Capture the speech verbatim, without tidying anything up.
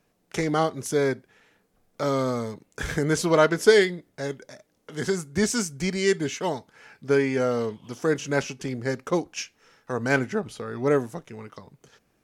came out and said, uh, and this is what I've been saying, and this is this is Didier Deschamps, the uh, the French national team head coach or manager. I'm sorry, whatever the fuck you want to call him.